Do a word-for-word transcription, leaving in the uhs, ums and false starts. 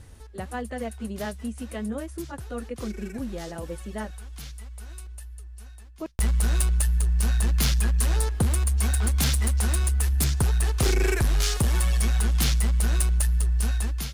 La falta de actividad física no es un factor que contribuye a la obesidad.